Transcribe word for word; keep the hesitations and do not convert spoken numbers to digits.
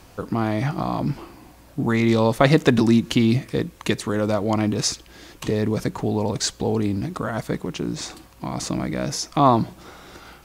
my um, radial. If I hit the delete key, it gets rid of that one I just did with a cool little exploding graphic, which is awesome, I guess. Um,